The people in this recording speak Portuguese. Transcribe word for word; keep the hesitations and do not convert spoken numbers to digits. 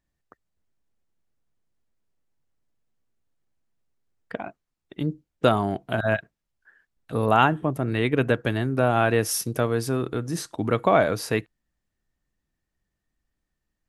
Cara, então, é, lá em Ponta Negra, dependendo da área, assim, talvez eu, eu descubra qual é. Eu sei